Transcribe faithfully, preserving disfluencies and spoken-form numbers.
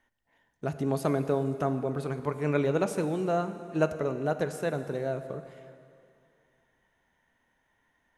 Lastimosamente un tan buen personaje, porque en realidad de la segunda, la, perdón, la tercera entrega de Thor